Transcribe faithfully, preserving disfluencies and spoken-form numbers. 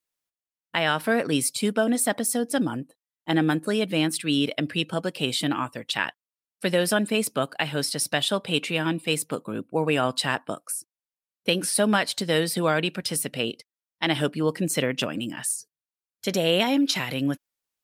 I offer at least two bonus episodes a month and a monthly advanced read and pre-publication author chat. For those on Facebook, I host a special Patreon Facebook group where we all chat books. Thanks so much to those who already participate, and I hope you will consider joining us. Today, I am chatting with